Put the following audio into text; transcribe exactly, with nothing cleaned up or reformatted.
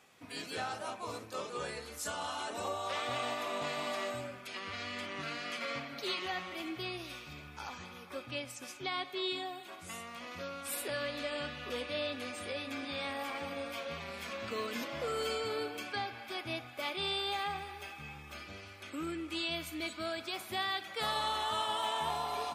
Envidiada por todo el salón. Quiero aprender algo que sus labios solo pueden enseñar. Con un poco de tarea, un diez me voy a sacar.